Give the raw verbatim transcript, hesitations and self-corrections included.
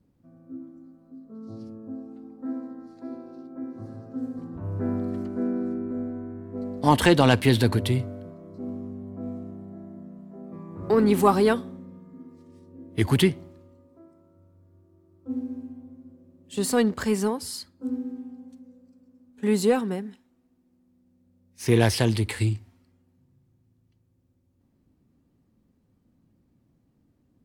Entrez dans la pièce d'à côté. On n'y voit rien. Écoutez. Je sens une présence. Plusieurs même. C'est la salle des cris.